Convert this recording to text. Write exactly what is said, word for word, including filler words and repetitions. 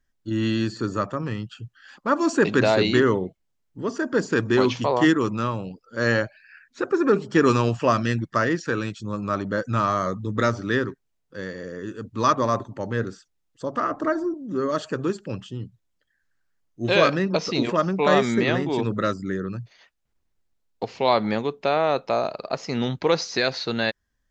Isso, exatamente. Mas você E daí, percebeu, você percebeu pode que, falar. queira ou não, é, você percebeu que, queira ou não, o Flamengo está excelente no, na, liber- na- no brasileiro, é, lado a lado com o Palmeiras? Só tá atrás, eu acho que é dois pontinhos. O É, Flamengo, o assim, o Flamengo tá excelente no Flamengo, brasileiro, né? o Flamengo tá, tá, assim, num processo, né?